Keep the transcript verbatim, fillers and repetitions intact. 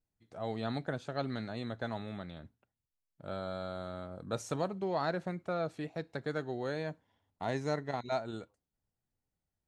او يعني ممكن اشتغل من اي مكان عموما يعني. أه بس برضو عارف انت في حتة كده جوايا عايز ارجع. لا لا.